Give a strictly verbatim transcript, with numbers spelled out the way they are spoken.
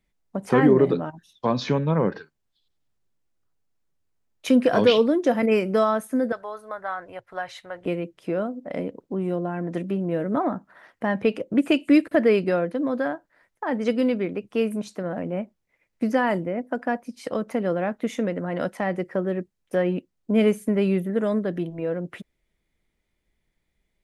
Otel Tabii mi orada var? pansiyonlar var tabii. Çünkü ada Ağustos, olunca hani doğasını da bozmadan yapılaşma gerekiyor. E, uyuyorlar mıdır bilmiyorum ama ben pek bir tek büyük adayı gördüm. O da sadece günübirlik gezmiştim öyle. Güzeldi fakat hiç otel olarak düşünmedim. Hani otelde kalır da y- neresinde yüzülür onu da bilmiyorum.